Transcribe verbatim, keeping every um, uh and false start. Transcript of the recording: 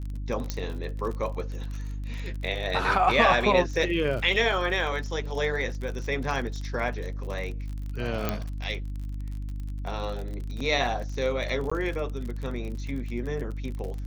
dumped him. It broke up with him. And oh, yeah, I mean, it's it, yeah. I know, I know, it's like hilarious, but at the same time, it's tragic. Like, yeah, uh, I, um, yeah. So I, I worry about them becoming too human, or people